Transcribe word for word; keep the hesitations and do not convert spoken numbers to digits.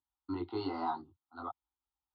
أمريكية يعني، أنا ب